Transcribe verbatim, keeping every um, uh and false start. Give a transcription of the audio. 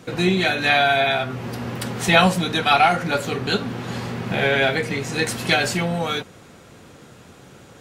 La séance de démarrage de la turbine euh, avec les explications. Euh